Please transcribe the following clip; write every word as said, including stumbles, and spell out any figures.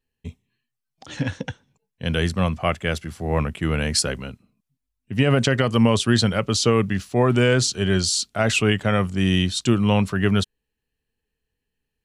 And uh, he's been on the podcast before on a Q and A segment. If you haven't checked out the most recent episode before this, it is actually kind of the student loan forgiveness